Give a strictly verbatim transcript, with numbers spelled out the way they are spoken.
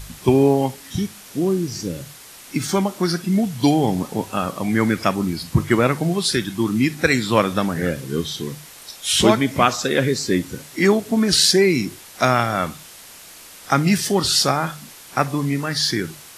Tô. Que coisa! E foi uma coisa que mudou o, a, o meu metabolismo, porque eu era como você, de dormir três horas da manhã. É, eu sou. Só pois me passa aí a receita. Eu comecei a, a me forçar a dormir mais cedo.